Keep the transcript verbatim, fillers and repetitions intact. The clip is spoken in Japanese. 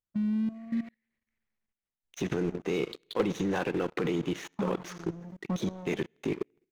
自分でオリジナルのプレイリストを作って聴いてるっていう